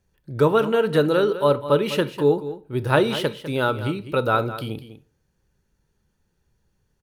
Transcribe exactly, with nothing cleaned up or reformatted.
Governor general और परिषद को विधायी शक्तियाँ भी प्रदान कीं।